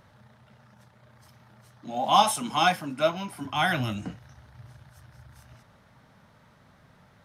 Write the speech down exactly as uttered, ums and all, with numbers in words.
Well, awesome. Hi from Dublin, from Ireland.